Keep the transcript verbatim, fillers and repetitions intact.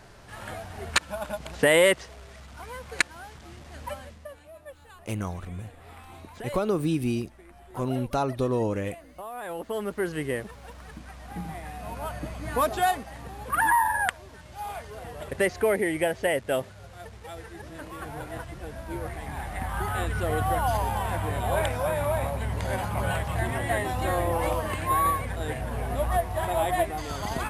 Say it. Enorme. E quando vivi con un tal dolore. Alright, we'll film the frisbee game. Watching! If they score here, you gotta say it though. And so it's and so like I get on the other side.